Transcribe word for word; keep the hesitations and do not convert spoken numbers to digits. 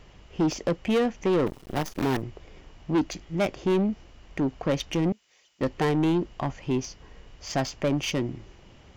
His appeal failed last month, which led him to question the timing of his suspension.